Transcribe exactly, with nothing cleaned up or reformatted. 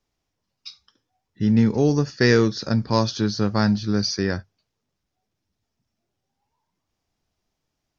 He knew all the fields and pastures of Andalusia.